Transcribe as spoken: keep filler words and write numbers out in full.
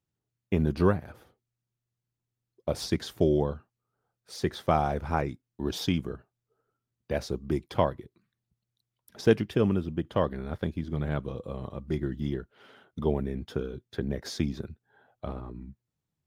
in the draft. A six four, six five height receiver. That's a big target. Cedric Tillman is a big target, and I think he's going to have a, a, a bigger year going into to next season. Um,